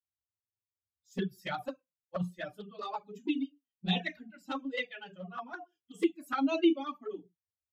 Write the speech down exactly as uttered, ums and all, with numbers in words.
सिर्फ सियासत और सियासत तो अलावा कुछ भी नहीं। मैं तो खट्टर साहब को यह कहना चाहना वा, तुसी किसानां दी बांह फड़ो,